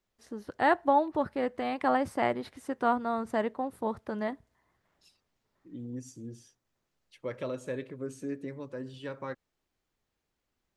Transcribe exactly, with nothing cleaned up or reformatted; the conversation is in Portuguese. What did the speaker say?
Isso é bom porque tem aquelas séries que se tornam série conforto, né? Isso, isso. Tipo aquela série que você tem vontade de apagar.